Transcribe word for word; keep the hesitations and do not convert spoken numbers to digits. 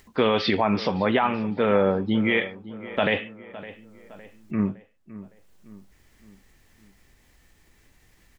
哥喜欢什么样的音乐的嘞？嗯嗯嗯嗯。